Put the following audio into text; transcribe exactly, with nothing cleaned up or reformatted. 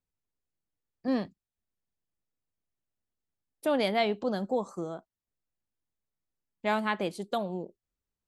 嗯，重点在于不能过河，然后它得是动物。